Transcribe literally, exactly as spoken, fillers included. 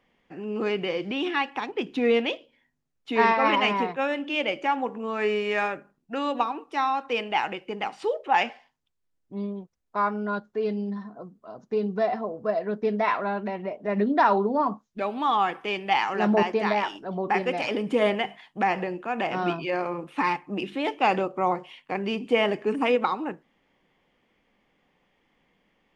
người để đi hai cánh để chuyền ấy, chuyền À, qua bên này chuyền à, qua bên kia để cho một người ờ, đưa bóng cho tiền đạo để tiền đạo sút vậy. ừ. Còn ờ, tiền ờ, tiền vệ, hậu vệ rồi tiền đạo là là, là, là đứng đầu đúng không? Đúng rồi, tiền đạo Là là một bà tiền đạo, chạy, là một bà tiền cứ chạy đạo. lên trên đấy, bà đừng có để bị Ờ, ờ, phạt, bị phiết là được rồi. Còn đi trên là cứ thấy bóng là